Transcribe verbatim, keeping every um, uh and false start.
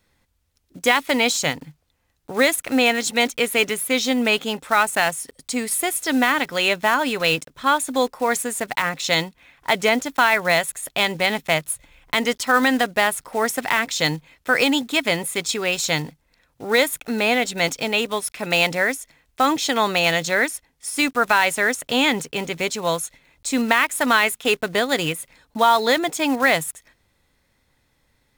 Definition: risk management is a decision-making process to systematically evaluate possible courses of action, identify risks and benefits, and determine the best course of action for any given situation. Risk management enables commanders, functional managers, supervisors, and individuals to maximize capabilities while limiting risks